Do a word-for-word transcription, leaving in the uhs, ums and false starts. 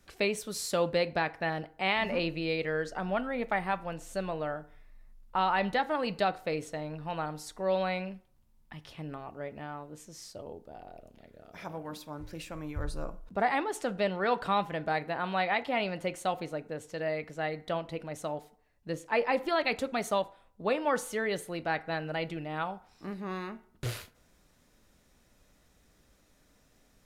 face was so big back then, and mm-hmm. aviators. I'm wondering if I have one similar. Uh, I'm definitely duck facing. Hold on, I'm scrolling. I cannot right now. This is so bad. Oh my God. I have a worse one. Please show me yours though. But I, I must have been real confident back then. I'm like, I can't even take selfies like this today because I don't take myself this. I, I feel like I took myself way more seriously back then than I do now. Mm-hmm.